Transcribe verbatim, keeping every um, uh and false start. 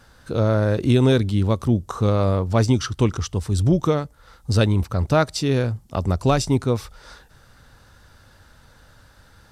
э, и энергии вокруг э, возникших только что Фейсбука, за ним ВКонтакте, Одноклассников.